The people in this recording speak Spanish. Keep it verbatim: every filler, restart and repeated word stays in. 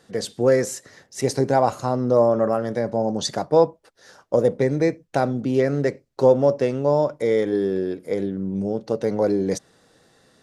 Después, si estoy trabajando, normalmente me pongo música pop, o depende también de cómo tengo el, el mood o tengo el